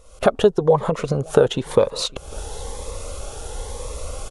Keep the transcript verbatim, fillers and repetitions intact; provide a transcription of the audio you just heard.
Chapter the one hundred thirty-first.